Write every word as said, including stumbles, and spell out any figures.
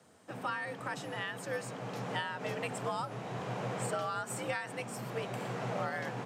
Fire question and answers, uh, maybe next vlog. So I'll see you guys next week or